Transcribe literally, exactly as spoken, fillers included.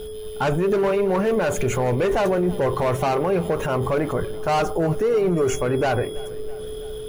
از دید ما این مهم است که شما بتوانید با کارفرمای خود همکاری کنید تا از عهده این دشواری برآیید.